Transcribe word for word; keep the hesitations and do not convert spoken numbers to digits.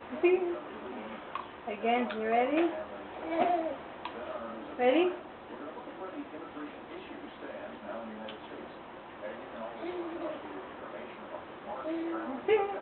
Again, you ready? Ready?